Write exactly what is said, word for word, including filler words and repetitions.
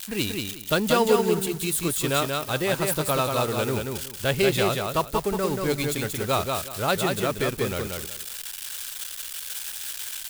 తంజావూరు నుంచి తీసుకొచ్చిన అదే హస్తకళాకారులను దహేజా తప్పకుండా ఉపయోగించినట్లుగా రాజేంద్ర పేర్కొన్నాడు.